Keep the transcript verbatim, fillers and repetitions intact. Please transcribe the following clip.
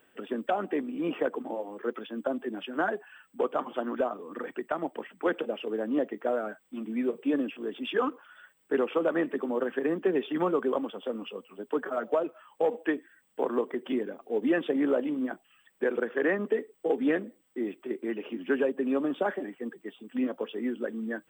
representante, mi hija como representante nacional, votamos anulado. Respetamos, por supuesto, la soberanía que cada individuo tiene en su decisión, pero solamente como referentes decimos lo que vamos a hacer nosotros. Después cada cual opte por lo que quiera, o bien seguir la línea del referente, o bien este, elegir. Yo ya he tenido mensajes de gente que se inclina por seguir la línea